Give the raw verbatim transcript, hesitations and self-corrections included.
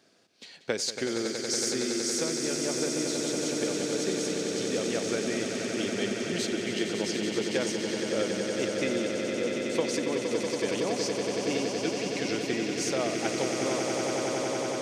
Parce que ces cinq dernières années se sont super bien passées, ces dix dernières années, et même plus, depuis que j'ai commencé les podcasts, euh, étaient forcément une grosse expérience. Et depuis que je fais ça à temps plein,